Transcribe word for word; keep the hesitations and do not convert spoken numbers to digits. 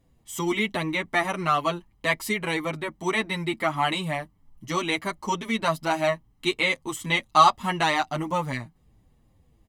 ਸੂਲੀ ਟੰਗੇ ਪਹਿਰ novel taxi driver ਦੇ ਪੂਰੇ ਦਿਨ ਦੀ ਕਹਾਣੀ ਹੈ ਜੋ ਲੇਖਕ ਖੁਦ ਵੀ ਦੱਸਦਾ ਹੈ ਕਿ ਇਹ ਉਸ ਨੇ ਆਪ ਹੰਢਾਇਆ ਅਨੁਭਵ ਹੈ।